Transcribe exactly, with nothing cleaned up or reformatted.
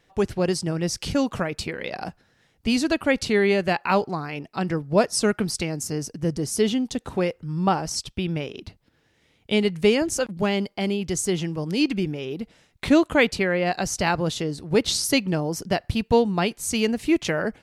with what is known as kill criteria. These are the criteria that outline under what circumstances the decision to quit must be made. In advance of when any decision will need to be made, kill criteria establishes which signals that people might see in the future